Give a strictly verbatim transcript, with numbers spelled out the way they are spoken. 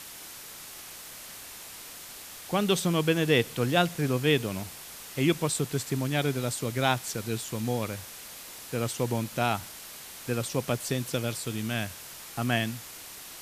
Quando sono benedetto, gli altri lo vedono e io posso testimoniare della sua grazia, del suo amore, della sua bontà, della sua pazienza verso di me. Amen.